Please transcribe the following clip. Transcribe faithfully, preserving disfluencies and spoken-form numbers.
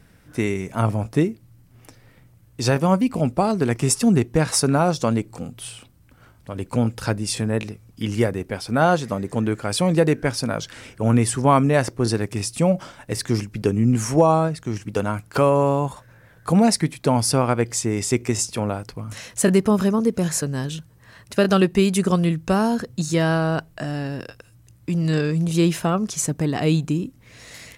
été inventé, j'avais envie qu'on parle de la question des personnages dans les contes. Dans les contes traditionnels, il y a des personnages, et dans les contes de création, il y a des personnages. Et on est souvent amené à se poser la question, est-ce que je lui donne une voix? Est-ce que je lui donne un corps? Comment est-ce que tu t'en sors avec ces, ces questions-là, toi? Ça dépend vraiment des personnages. Tu vois, dans le pays du grand nulle part, il y a euh, une, une vieille femme qui s'appelle Haïdé.